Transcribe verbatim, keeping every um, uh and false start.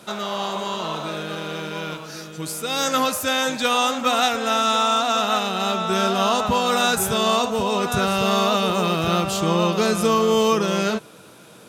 حسین حسین جان بر لب، دلا پر از تاب و تب، شوق ظهور